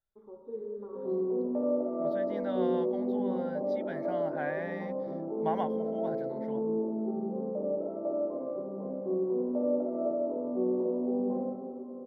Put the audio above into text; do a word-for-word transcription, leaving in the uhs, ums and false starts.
我最近的工作基本上还马马虎虎吧，只能说。